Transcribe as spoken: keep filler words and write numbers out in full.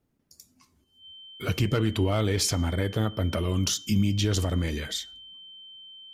L'equip habitual és samarreta, pantalons i mitges vermelles.